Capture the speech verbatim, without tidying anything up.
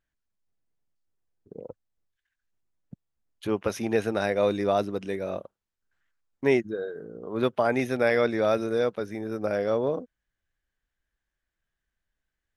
जो पसीने से नहाएगा वो लिबास बदलेगा। नहीं, ज- वो जो पानी से नहाएगा वो लिबास बदलेगा, पसीने से नहाएगा वो।